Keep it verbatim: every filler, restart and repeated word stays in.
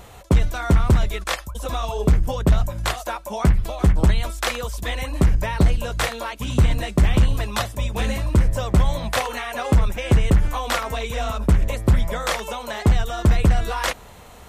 Get third, I'ma get some more. Pulled up, stop park, rim still spinning. Valet looking like he in the game and must be winning. To room four ninety, I'm headed on my way up. It's three girls on the elevator like